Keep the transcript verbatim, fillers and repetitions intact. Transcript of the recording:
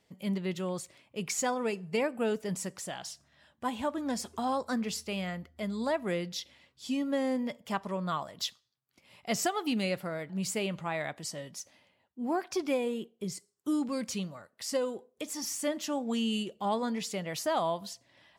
individuals accelerate their growth and success by helping us all understand and leverage human capital knowledge. As some of you may have heard me say in prior episodes, work today is uber teamwork. So it's essential we all understand ourselves